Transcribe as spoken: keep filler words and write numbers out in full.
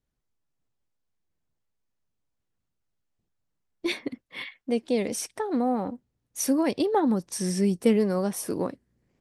できる。しかも、すごい、今も続いてるのがすごい。